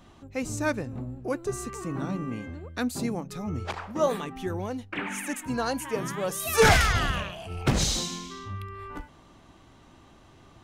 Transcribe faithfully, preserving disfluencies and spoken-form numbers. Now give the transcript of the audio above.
Hey, Seven, what does sixty-nine mean? M C won't tell me. Well, my pure one, sixty-nine stands for a...